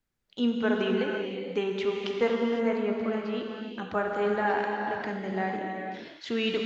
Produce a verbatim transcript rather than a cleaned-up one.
imperdible. De hecho, ¿qué te recomendaría por allí? Aparte de la, la Candelaria, subir